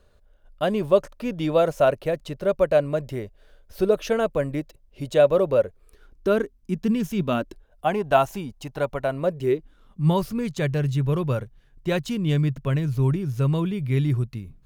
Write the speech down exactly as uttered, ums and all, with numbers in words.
आणि वक्त की दीवार सारख्या चित्रपटांमध्ये सुलक्षणा पंडित हिच्याबरोबर, तर इतनी सी बात आणि दासी चित्रपटांमध्ये मौसमी चॅटर्जीबरोबर त्याची नियमितपणे जोडी जमवली गेली होती.